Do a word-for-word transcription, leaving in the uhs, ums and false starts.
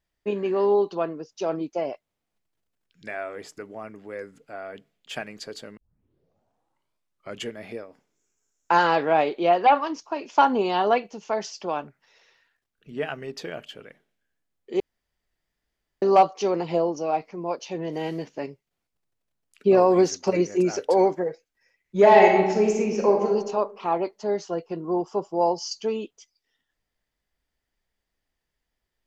I mean the old one with Johnny Depp? No, it's the one with uh, Channing Tatum, uh, Jonah Hill. Ah, right. Yeah, that one's quite funny. I like the first one. Yeah, me too, actually. I love Jonah Hill, though. I can watch him in anything. He oh, always plays these actor. over... Yeah, he plays these over-the-top characters, like in Wolf of Wall Street.